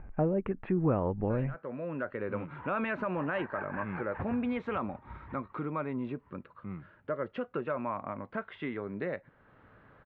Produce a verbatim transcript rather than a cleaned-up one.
I like it too well, boy. なと思うんだけれども、ラーメン屋さんもないから真っ暗。コンビニすらもなんか車でにじゅっぷんとか。だからちょっとじゃあまああのタクシー呼んで。